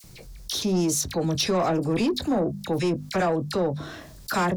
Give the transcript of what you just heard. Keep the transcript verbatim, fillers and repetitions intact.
ki s pomočjo algoritmov pove prav to, kar